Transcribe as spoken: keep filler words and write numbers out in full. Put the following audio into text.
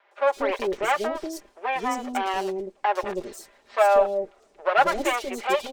appropriate examples, reasons, and evidence. So, whatever stance you take,